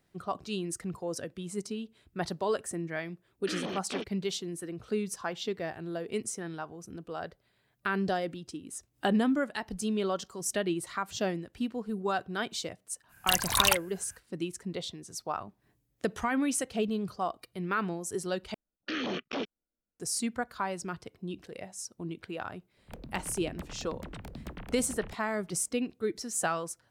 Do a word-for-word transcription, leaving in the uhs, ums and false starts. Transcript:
clock genes can cause obesity, metabolic syndrome, which is a cluster of conditions that includes high sugar and low insulin levels in the blood, and diabetes. A number of epidemiological studies have shown that people who work night shifts are at a higher risk for these conditions as well. The primary circadian clock in mammals is located in the suprachiasmatic nucleus, or nuclei, S C N for short. This is a pair of distinct groups of cells